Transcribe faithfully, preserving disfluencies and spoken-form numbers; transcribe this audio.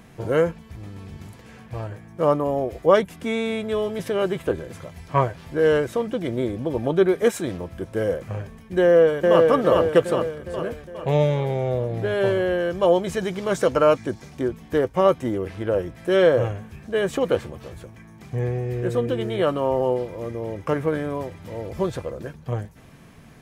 ね。はい、あのワイキキにお店ができたじゃないですか。はい、でその時に僕モデル エス に乗ってて、はい、でまあ単なるお客さんだったんですよね。でまあお店できましたからって言ってパーティーを開いて、はい、で招待してもらったんですよ。でその時にあのあのカリフォルニアの本社からね、はい、